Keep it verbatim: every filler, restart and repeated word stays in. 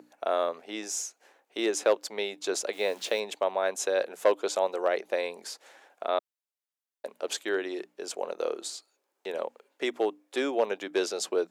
Um, he's he has helped me just, again, change my mindset and focus on the right things. Um, and obscurity is one of those. You know, people do want to do business with